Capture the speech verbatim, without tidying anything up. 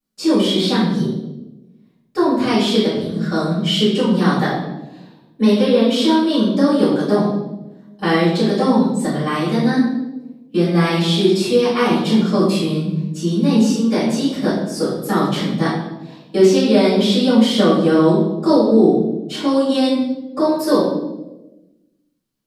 就是上瘾。动态式的平衡是重要的。每个人生命都有个洞，而这个洞怎么来的呢？原来是缺爱症候群及内心的饥渴所造成的。有些人是用手游、购物、抽烟、工作